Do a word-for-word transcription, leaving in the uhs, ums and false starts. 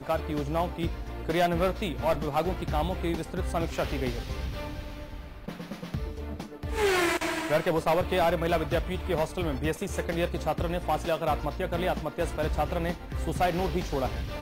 सरकार की योजनाओं की क्रियान्वयन और विभागों के कामों की विस्तृत समीक्षा की गई है। शहर के भुसावर के आर्य महिला विद्यापीठ के हॉस्टल में बीएससी सेकंड ईयर के छात्र ने फांसी लगाकर आत्महत्या कर ली। आत्महत्या से पहले छात्र ने सुसाइड नोट भी छोड़ा है।